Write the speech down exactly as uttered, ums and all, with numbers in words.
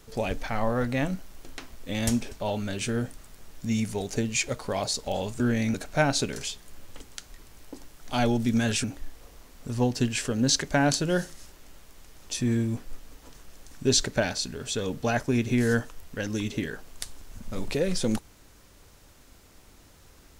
apply power again, and I'll measure the voltage across all of the capacitors. I will be measuring the voltage from this capacitor to this capacitor. So black lead here, red lead here. Okay, so I'm